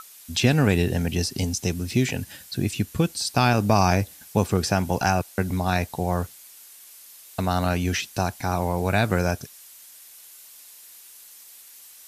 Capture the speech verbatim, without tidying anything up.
generated images in Stable Diffusion. So if you put style by, well, for example, Alfred, Mike, or Amano Yoshitaka, or whatever that